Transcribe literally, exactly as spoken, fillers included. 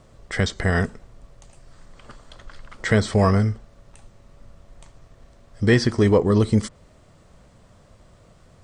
transparent, transform him. And basically what we're looking for